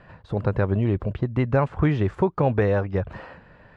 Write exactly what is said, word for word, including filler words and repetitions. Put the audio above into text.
sont intervenus les pompiers d'Edin, Fruges et Fauquembergues.